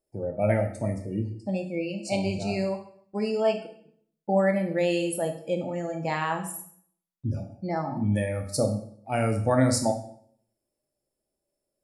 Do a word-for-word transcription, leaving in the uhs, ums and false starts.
You were about like twenty-three. twenty-three. And did like you, were you like born and raised like in oil and gas? No. No. No. So I was born in a small